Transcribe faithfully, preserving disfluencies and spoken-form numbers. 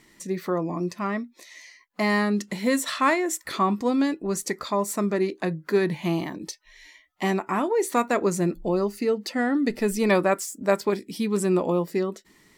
for a long time. And his highest compliment was to call somebody a good hand. And I always thought that was an oil field term because, you know, that's that's what he was in the oil field.